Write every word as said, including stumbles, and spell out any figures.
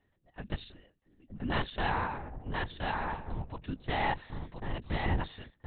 Nasze, nasze, nasze poczucie, poczucie, nasze,